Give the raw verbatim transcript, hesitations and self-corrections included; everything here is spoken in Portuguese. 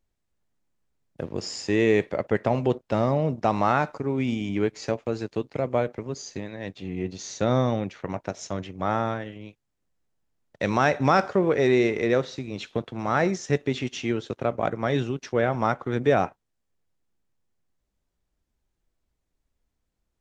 É você apertar um botão da macro e o Excel fazer todo o trabalho para você, né? De edição, de formatação de imagem. É mais, macro, ele, ele é o seguinte, quanto mais repetitivo o seu trabalho, mais útil é a macro V B A.